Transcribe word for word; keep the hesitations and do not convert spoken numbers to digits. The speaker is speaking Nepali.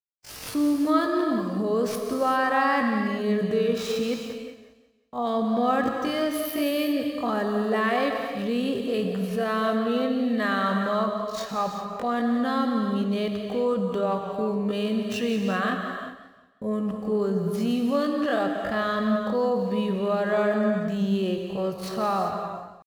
सुमन घोषद्वारा निर्देशित अमर्त्य सेन अ लाइफ री-एक्जामिन्ड नामक छप्पन्न मिनेटको डकुमेन्ट्रीमा उनको जीवन र कामको विवरण दिएको छ।